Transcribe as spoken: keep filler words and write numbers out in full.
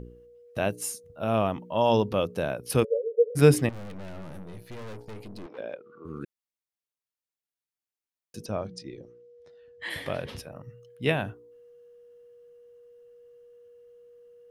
That's oh, I'm all about that. So, listening right now, and they feel like they can do that r to talk to you. But, um, yeah.